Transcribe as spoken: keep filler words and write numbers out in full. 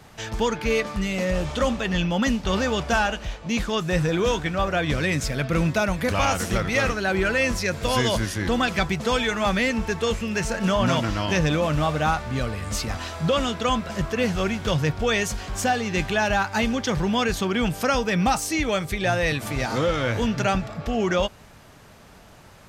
Porque eh, Trump en el momento de votar dijo desde luego que no habrá violencia. Le preguntaron, ¿qué claro, pasa? Claro, pierde claro. la violencia, todo, sí, sí, sí. toma el Capitolio nuevamente, todo es un desastre. No, no, no, no, no, desde luego no habrá violencia. Donald Trump, tres doritos después, sale y declara, hay muchos rumores sobre un fraude masivo en Filadelfia. Eh. Un Trump puro.